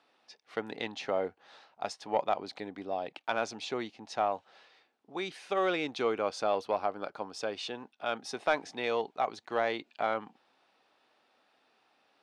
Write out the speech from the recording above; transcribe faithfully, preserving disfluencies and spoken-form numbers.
from the intro as to what that was going to be like. And as I'm sure you can tell, we thoroughly enjoyed ourselves while having that conversation. Um, so thanks, Neil. That was great. Um,